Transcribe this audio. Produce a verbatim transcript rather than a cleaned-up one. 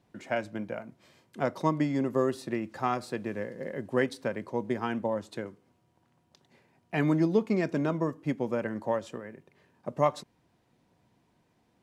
has been done. Uh, Columbia University, CASA, did a, a great study called Behind Bars two. And when you're looking at the number of people that are incarcerated, approximately